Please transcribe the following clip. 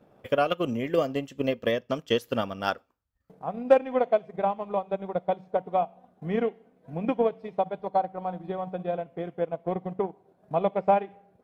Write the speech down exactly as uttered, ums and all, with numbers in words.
ఎకరాలకు నీళ్లు అందించుకునే ప్రయత్నం చేస్తున్నామన్నారు. అందరినీ కూడా కలిసి గ్రామంలో అందరినీ కూడా కలిసి కట్టుగా మీరు ముందుకు వచ్చి సభ్యత్వ కార్యక్రమాన్ని విజయవంతం చేయాలని పేరు పేరున కోరుకుంటూ మళ్ళొకసారి